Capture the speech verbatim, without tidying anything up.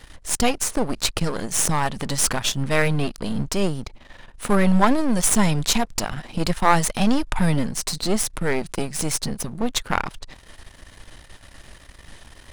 states the witch-killer's side of the discussion very neatly indeed, for in one and the same chapter he defies any opponents to disprove the existence of witchcraft.